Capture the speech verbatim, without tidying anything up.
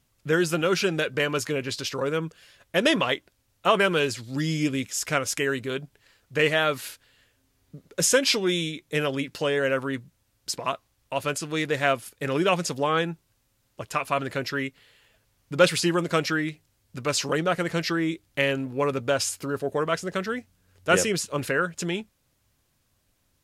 there's the notion that Bama's going to just destroy them, and they might. Alabama is really kind of scary good. They have essentially an elite player at every spot. Offensively, they have an elite offensive line, like top five in the country, the best receiver in the country, the best running back in the country, and one of the best three or four quarterbacks in the country. That yep. seems unfair to me.